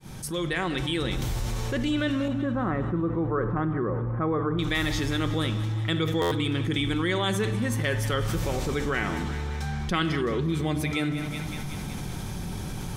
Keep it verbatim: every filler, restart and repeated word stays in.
slow down the healing. The demon moved his eyes to look over at Tanjiro, however he vanishes in a blink, and before the demon could even realize it, his head starts to fall to the ground. Tanjiro, who's once again